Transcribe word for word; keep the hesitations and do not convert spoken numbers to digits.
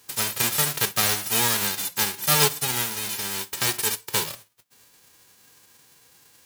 when confronted by Voronezh in California regional Titus Puller.